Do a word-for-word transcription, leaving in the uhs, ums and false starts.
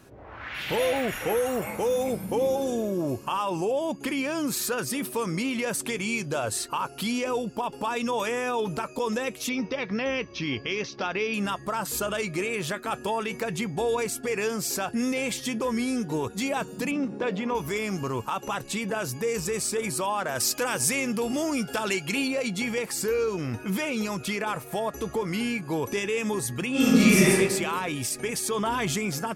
Ho, ho, ho, ho! Alô, crianças e famílias queridas! Aqui é o Papai Noel da Conect Internet. Estarei na Praça da Igreja Católica de Boa Esperança neste domingo, dia trinta de novembro, a partir das dezesseis horas, trazendo muita alegria e diversão. Venham tirar foto comigo. Teremos brindes especiais, personagens na